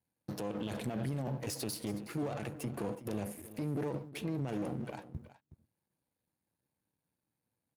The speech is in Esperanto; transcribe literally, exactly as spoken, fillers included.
Do la knabino estos je plua artiko de la fingro pli mallonga.